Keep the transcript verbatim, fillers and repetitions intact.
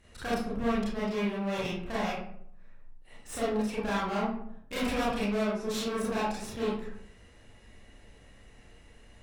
Because we're going to Medina where he prayed, said Mister Brownlow, interrupting Rose as she was about to speak.